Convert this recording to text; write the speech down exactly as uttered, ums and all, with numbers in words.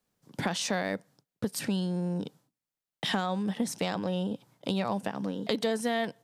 pressure between him and his family and your own family. It doesn't